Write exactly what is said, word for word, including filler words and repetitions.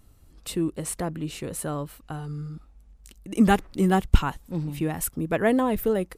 to establish yourself um, in that in that path, mm-hmm. if you ask me. But right now, I feel like